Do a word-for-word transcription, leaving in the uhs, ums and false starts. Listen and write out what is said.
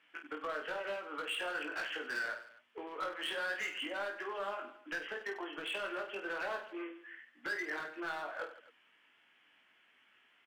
ببازارة ببشار الأسد وأبجاريك يا دوا لسدك بشار الأسد هاتن بري هاتنا